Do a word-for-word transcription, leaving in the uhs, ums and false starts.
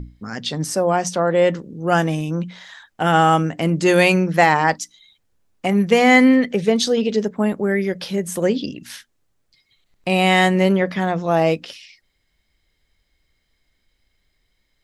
much. And so I started running um, and doing that. And then eventually you get to the point where your kids leave. And then you're kind of like,